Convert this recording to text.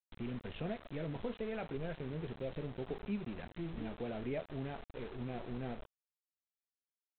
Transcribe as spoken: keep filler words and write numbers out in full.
ir en persona, y a lo mejor sería la primera reunión que se puede hacer un poco híbrida, uh-huh. en la cual habría una, eh, una, una